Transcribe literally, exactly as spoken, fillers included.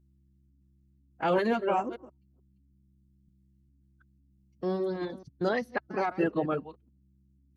¿Aún no lo he probado? Mm, no es tan rápido como el burro.